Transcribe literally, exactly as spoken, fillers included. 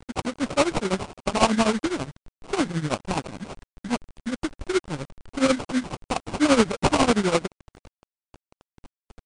with the socialists that I know here. Don't bring up my name. You're just stupid. You're that party over